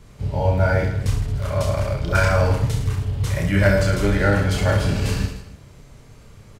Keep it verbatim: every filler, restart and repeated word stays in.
all night, uh, loud, and you had to really earn this friendship.